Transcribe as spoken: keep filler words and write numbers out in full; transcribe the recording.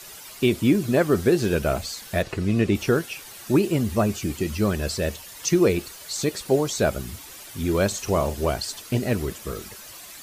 If you've never visited us at Community Church, we invite you to join us at two eight six four seven U S twelve West in Edwardsburg.